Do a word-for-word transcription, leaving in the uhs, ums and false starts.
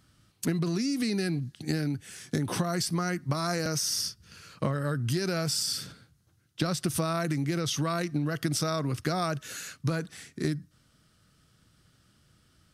And believing in, in, in Christ might buy us or, or get us justified and get us right and reconciled with God, but it